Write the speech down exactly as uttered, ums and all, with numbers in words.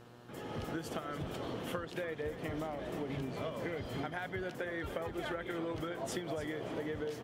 This time, first day, they came out when he was oh. good. I'm happy that they felt this record a little bit. It seems like it. They gave it